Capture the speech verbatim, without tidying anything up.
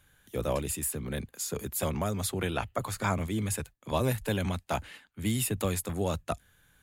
jota oli siis semmoinen, että se on maailman suurin läppä, koska hän on viimeiset valehtelematta viisitoista vuotta